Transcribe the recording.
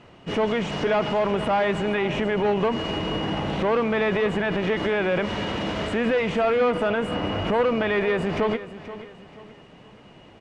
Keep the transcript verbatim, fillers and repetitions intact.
Çok İş platformu sayesinde işimi buldum. Çorum Belediyesi'ne teşekkür ederim. Siz de iş arıyorsanız Çorum Belediyesi çok